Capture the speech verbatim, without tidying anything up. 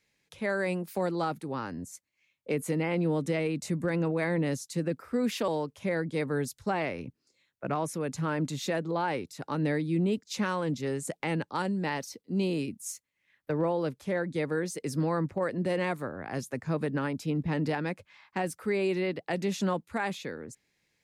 caring for loved ones. It's an annual day to bring awareness to the crucial caregivers play, but also a time to shed light on their unique challenges and unmet needs. The role of caregivers is more important than ever as the covid nineteen pandemic has created additional pressures.